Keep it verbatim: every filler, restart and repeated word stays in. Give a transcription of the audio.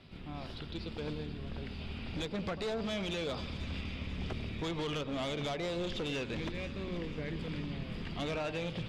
हाँ छुट्टी से पहले ही बताइए, लेकिन पटिया में मिलेगा। कोई बोल रहा था अगर गाड़ी आ जाए तो चले जाते हैं। तो गाड़ी तो नहीं है, अगर आ जाएंगे तो